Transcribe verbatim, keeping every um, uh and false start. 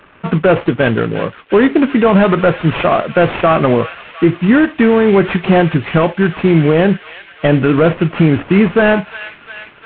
the best defender in the world, or even if you don't have the best shot, best shot in the world, if you're doing what you can to help your team win, and the rest of the team sees that,